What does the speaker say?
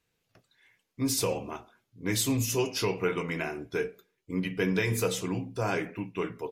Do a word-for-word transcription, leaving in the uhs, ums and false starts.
Insomma, nessun socio predominante, indipendenza assoluta e tutto il potere.